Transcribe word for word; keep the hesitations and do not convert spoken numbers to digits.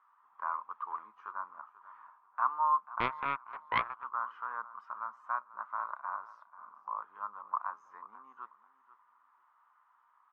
در واقع تولید شدن. اما بر شاید مثلا صد نفر از قاریان و مؤذنینی رو